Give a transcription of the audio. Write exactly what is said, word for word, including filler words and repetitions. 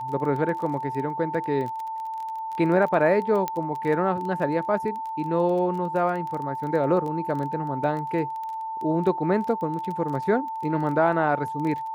los profesores como que se dieron cuenta que, que no era para ellos, como que era una, una salida fácil y no nos daban información de valor, únicamente nos mandaban que un documento con mucha información y nos mandaban a resumir.